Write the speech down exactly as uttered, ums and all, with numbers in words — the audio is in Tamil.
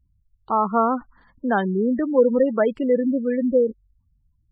ஆஹா, நான் மீண்டும் ஒருமுறை பைக்கில் இருந்து விழுந்தேன்.